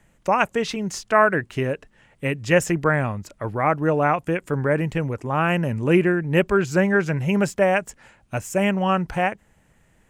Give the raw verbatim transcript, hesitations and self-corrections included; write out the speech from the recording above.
Fly Fishing Starter Kit at Jesse Brown's, a rod reel outfit from Redington with line and leader, nippers, zingers, and hemostats, a San Juan pack,